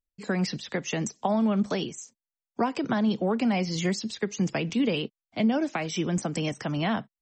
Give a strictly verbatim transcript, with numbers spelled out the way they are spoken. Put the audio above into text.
recurring subscriptions all in one place. Rocket Money organizes your subscriptions by due date and notifies you when something is coming up.